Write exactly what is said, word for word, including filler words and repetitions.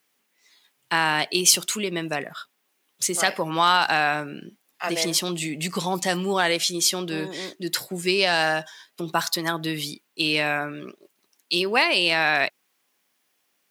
euh, et surtout les mêmes valeurs. C'est ouais. ça pour moi, euh, définition du, du grand amour, la définition de, mmh. de trouver euh, ton partenaire de vie. Et, euh, et ouais, et, euh,